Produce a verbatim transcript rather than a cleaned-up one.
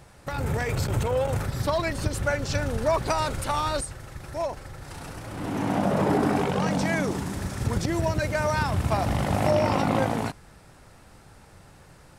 Front brakes at all, solid suspension, rock hard tyres. Whoa. Mind you, would you want to go out for four hundred?